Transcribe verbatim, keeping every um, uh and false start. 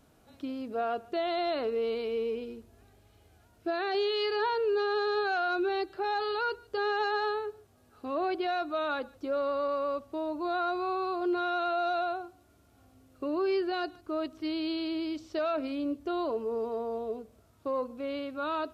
की बातें वे फैरना में खलता हो जा बच्चों पुगवना हुई जात कोची शहीन तो मोत होग बेबात